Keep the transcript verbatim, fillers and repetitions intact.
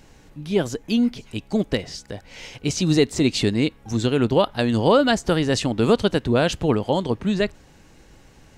Gears incorporée et Contest. Et si vous êtes sélectionné, vous aurez le droit à une remasterisation de votre tatouage pour le rendre plus actif.